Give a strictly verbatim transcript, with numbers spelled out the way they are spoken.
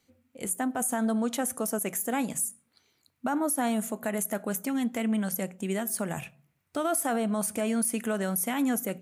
están pasando muchas cosas extrañas. Vamos a enfocar esta cuestión en términos de actividad solar. Todos sabemos que hay un ciclo de once años de